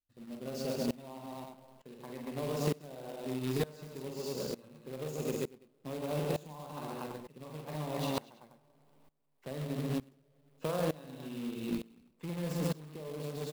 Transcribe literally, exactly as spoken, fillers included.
في المدرسه بنوعها في الحاجات دي، هو بس يبقى بس كده بس كده هو يبقى عارف يسمع حاجه كده، هو في حاجه ما هوش حاجه فاهم. فيعني في ناس